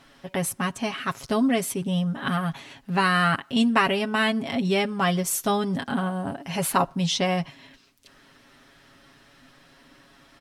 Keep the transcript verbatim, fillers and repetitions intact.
قسمت هفتم رسیدیم و این برای من یه مایلستون حساب میشه.